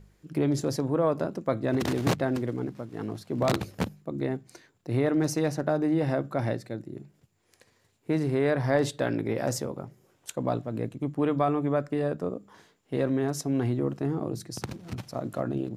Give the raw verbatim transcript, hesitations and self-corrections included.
ग्रेमिश से भूरा होता है तो पक जाने के लिए भी टेन ग्रे माने पक जाना। उसके बाल पक गए तो हेयर में से यह हटा दीजिए, हैव का हैज कर दीजिए, his hair has turn grey, ऐसे होगा, उसका बाल पक गया। क्योंकि पूरे बालों की बात की जाए तो हेयर में यह सम नहीं जोड़ते हैं और उसके अकॉर्डिंग